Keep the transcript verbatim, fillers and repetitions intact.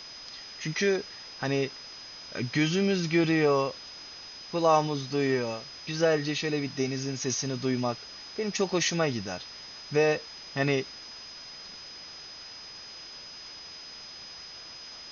Çünkü hani gözümüz görüyor, kulağımız duyuyor. Güzelce şöyle bir denizin sesini duymak benim çok hoşuma gider. Ve hani